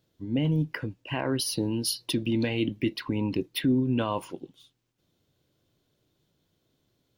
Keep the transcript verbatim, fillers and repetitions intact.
There are many comparisons to be made between the two novels.